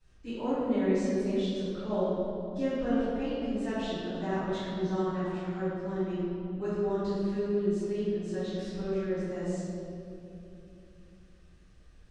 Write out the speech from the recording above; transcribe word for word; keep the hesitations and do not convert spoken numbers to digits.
The ordinary sensations of cold give but a faint conception of that which comes on after hard climbing, with want of food and sleep in such exposure as this.